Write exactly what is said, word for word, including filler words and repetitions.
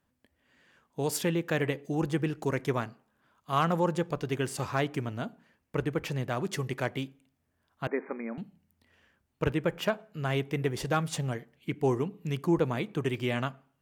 ഓസ്ട്രേലിയക്കാരുടെ ഊർജ്ജ ബിൽ കുറയ്ക്കുവാൻ ആണവോർജ്ജ പദ്ധതികൾ സഹായിക്കുമെന്ന് പ്രതിപക്ഷ നേതാവ് ചൂണ്ടിക്കാട്ടി. അതേസമയം പ്രതിപക്ഷ നയത്തിന്റെ വിശദാംശങ്ങൾ ഇപ്പോഴും നിഗൂഢമായി തുടരുകയാണ്.